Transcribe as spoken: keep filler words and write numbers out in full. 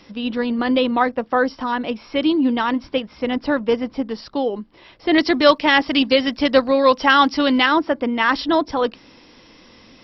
Vedrine Monday marked the first time a sitting United States Senator visited the school. Senator Bill Cassidy visited the rural town to announce that the National Telecommunications